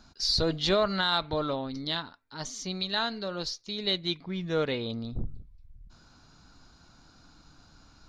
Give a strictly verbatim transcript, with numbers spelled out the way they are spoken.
Soggiorna a Bologna, assimilando lo stile di Guido Reni.